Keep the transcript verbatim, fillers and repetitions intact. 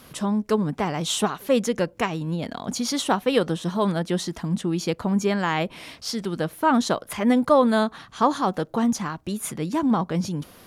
充跟我们带来耍废这个概念哦。其实耍废有的时候呢，就是腾出一些空间来，适度的放手，才能够呢好好的观察彼此的样貌跟兴趣。